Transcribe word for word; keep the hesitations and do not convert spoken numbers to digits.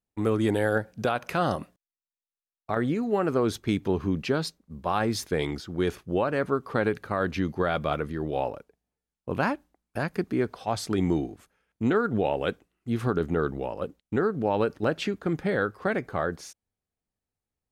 millionaire dot com. Are you one of those people who just buys things with whatever credit card you grab out of your wallet? Well, that, that could be a costly move. NerdWallet, you've heard of NerdWallet. NerdWallet lets you compare credit cards.